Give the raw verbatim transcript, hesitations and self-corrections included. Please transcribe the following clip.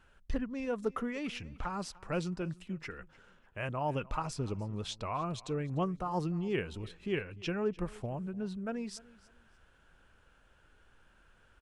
epitome of the creation, past, present, and future, and all that passes among the stars during one thousand years was here generally performed in as many